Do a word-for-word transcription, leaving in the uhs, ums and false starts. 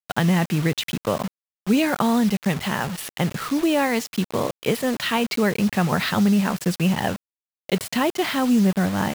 unhappy rich people. We are all on different paths, and who we are as people isn't tied to our income or how many houses we have. It's tied to how we live our lives.